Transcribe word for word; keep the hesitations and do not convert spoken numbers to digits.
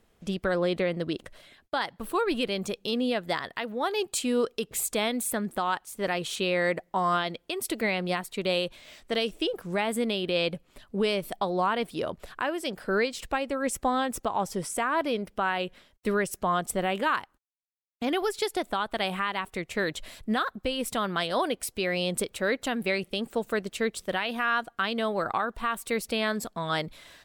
deeper later in the week. But before we get into any of that, I wanted to extend some thoughts that I shared on Instagram yesterday that I think resonated with a lot of you. I was encouraged by the response, but also saddened by the response that I got. And it was just a thought that I had after church, not based on my own experience at church. I'm very thankful for the church that I have. I know where our pastor stands on